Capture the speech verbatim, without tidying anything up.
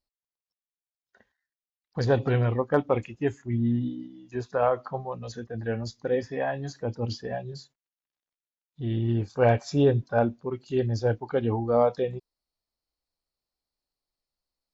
Pues al primer Rock al Parque que fui, yo estaba como, no sé, tendría unos trece años, catorce años, y fue accidental porque en esa época yo jugaba tenis